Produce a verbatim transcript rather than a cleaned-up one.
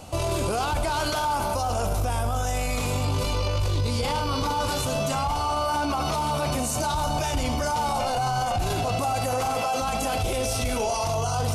I got love for the family. Yeah, my mother's a doll, and my father can stop any brawl. But I, a bugger up, I'd like to kiss you all.